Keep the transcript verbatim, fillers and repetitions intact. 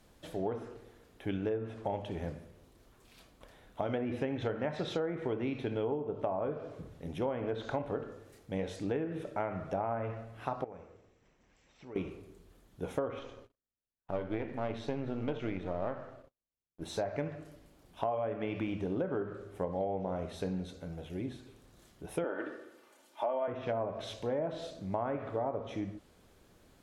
forth to live unto him. How many things are necessary for thee to know that thou, enjoying this comfort, mayest live and die happily? Three. The first, how great my sins and miseries are. The second, how I may be delivered from all my sins and miseries. The third, how I shall express my gratitude